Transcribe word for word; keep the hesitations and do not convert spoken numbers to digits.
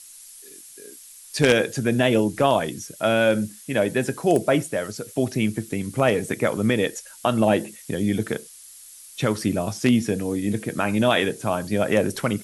to to the nail guys. Um, you know, there's a core base there of fourteen, fifteen players that get all the minutes. Unlike, you know, you look at Chelsea last season, or you look at Man United at times, you're like, yeah, there's twenty,